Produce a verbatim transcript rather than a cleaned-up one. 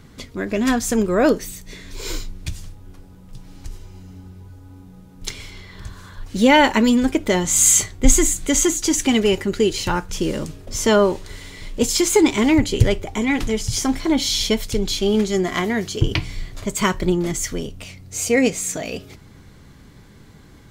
We're going to have some growth. Yeah, I mean, look at this. This is this is just going to be a complete shock to you. So it's just an energy, like the ener there's some kind of shift and change in the energy that's happening this week. Seriously.